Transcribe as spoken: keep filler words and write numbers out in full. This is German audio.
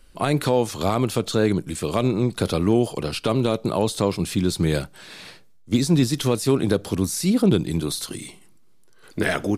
Einkauf, Rahmenverträge mit Lieferanten, Katalog- oder Stammdatenaustausch und vieles mehr. Wie ist denn die Situation in der produzierenden Industrie? Naja gut,